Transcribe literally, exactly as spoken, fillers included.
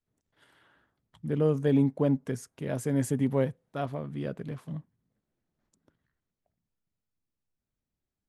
de los delincuentes que hacen ese tipo de estafas vía teléfono.